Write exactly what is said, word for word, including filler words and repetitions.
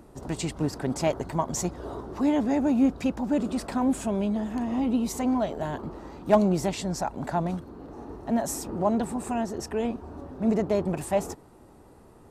The British Blues Quintet, they come up and say, where, where were you people, where did you come from, you know, how, how do you sing like that? And young musicians up and coming, and that's wonderful for us, it's great. I mean, we did the Edinburgh Festival.